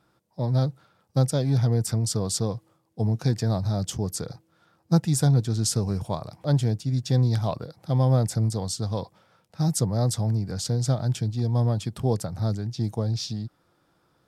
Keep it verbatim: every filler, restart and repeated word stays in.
哦，那那在孕还没成熟的时候，我们可以减少它的挫折。那第三个就是社会化了，安全基地建立好的，它慢慢成长之后，它怎么样从你的身上安全基地慢慢去拓展它的人际关系。